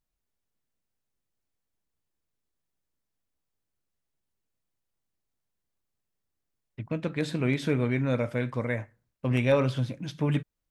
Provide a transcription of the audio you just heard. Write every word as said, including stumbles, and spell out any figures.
Te cuento que eso lo hizo el gobierno de Rafael Correa, obligaba a los funcionarios públicos